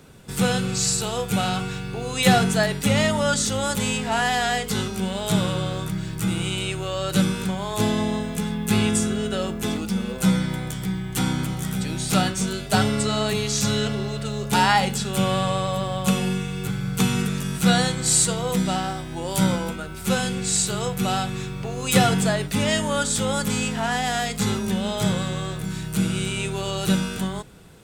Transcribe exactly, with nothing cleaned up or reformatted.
分手吧，不要再骗我说你还爱着我，你我的梦彼此都不同，就算是当作一时糊涂爱错。分手吧，我们分手吧，不要再骗我说你还爱着我。